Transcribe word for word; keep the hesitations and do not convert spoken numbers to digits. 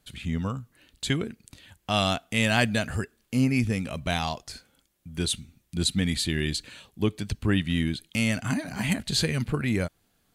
of humor to it. Uh, and I'd not heard anything about this this miniseries. Looked at the previews, and I, I have to say I'm pretty uh,